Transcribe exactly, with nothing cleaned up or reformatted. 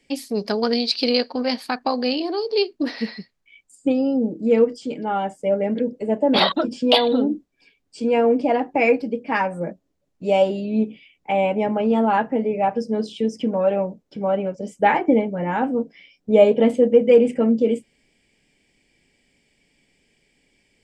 Isso, então quando a gente queria conversar com alguém era ali. Sim, e eu tinha, nossa, eu lembro exatamente que tinha um, tinha um que era perto de casa. E aí é, minha mãe ia lá para ligar para os meus tios que moram, que moram em outra cidade, né? Moravam. E aí para saber deles como que eles